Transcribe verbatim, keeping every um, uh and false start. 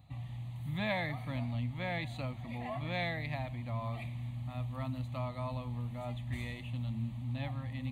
Very friendly, very sociable, very happy dog. I've run this dog all over God's creation and never any